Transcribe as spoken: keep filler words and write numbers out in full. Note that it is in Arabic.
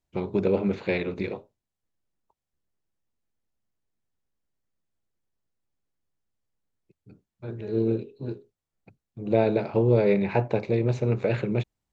موجودة وهم في خياله دي، اه. لا لا، هو يعني حتى هتلاقي مثلا في آخر